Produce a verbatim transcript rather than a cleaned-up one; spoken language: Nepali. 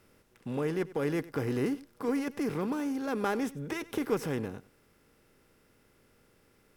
मैले पहिले कहिल्यै कोही यति रमाइला मानिस देखेको छैन।